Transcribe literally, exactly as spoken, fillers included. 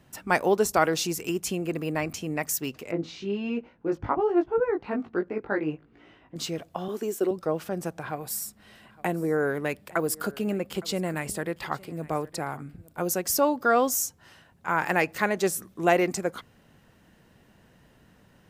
My oldest daughter, she's eighteen, going to be nineteen next week. And she was probably, it was probably her tenth birthday party. And she had all these little girlfriends at the house. And we were like, I was cooking in the kitchen and I started talking about, um, I was like, so girls, uh, and I kind of just led into the